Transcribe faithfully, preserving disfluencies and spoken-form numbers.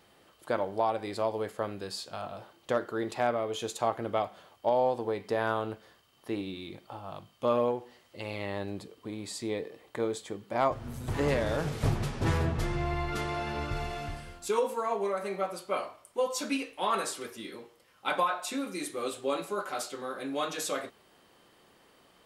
I've got a lot of these all the way from this uh, dark green tab I was just talking about all the way down the uh, bow, and we see it goes to about there. So overall, what do I think about this bow? Well, to be honest with you, I bought two of these bows, one for a customer and one just so I could